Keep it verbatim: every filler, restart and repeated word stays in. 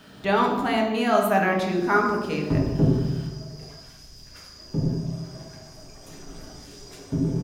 Don't plan meals that are too complicated.